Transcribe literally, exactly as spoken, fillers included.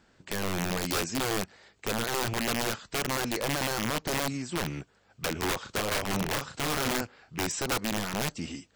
كانوا مميزين كما أنه لم يختارنا لأننا متميزون، بل هو اختارهم واختارنا بسبب نعمته